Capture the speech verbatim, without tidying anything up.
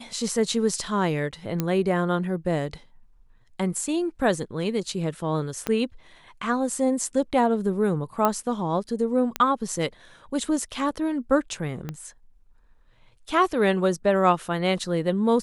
She said she was tired and lay down on her bed. And seeing presently that she had fallen asleep, Allison slipped out of the room across the hall to the room opposite, which was Catherine Bertram's. Catherine was better off financially than most